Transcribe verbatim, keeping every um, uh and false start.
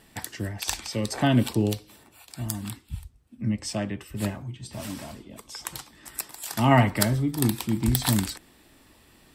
dress. So it's kind of cool. Um, I'm excited for that. We just haven't got it yet. So. All right, guys, we blew through these ones.